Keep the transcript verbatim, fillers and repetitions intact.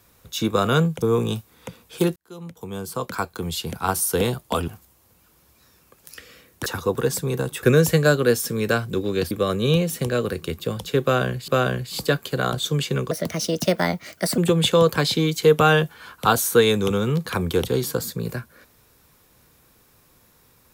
집안은 조용히 힐끔 보면서 가끔씩 아스의 얼굴 작업을 했습니다. 그는 생각을 했습니다. 누구겠어? 이 번이 생각을 했겠죠. 제발 제발 시작해라. 숨 쉬는 것을 다시 제발 그러니까 숨 좀 쉬어 다시 제발. 아스의 눈은 감겨져 있었습니다.